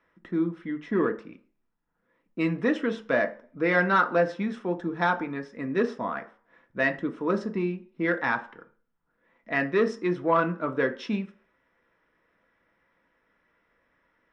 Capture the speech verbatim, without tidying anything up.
to futurity. In this respect, they are not less useful to happiness in this life than to felicity hereafter, and this is one of their chief